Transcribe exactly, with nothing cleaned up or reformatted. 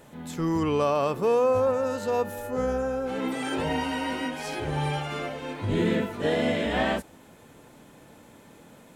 Two lovers of friends, if they ask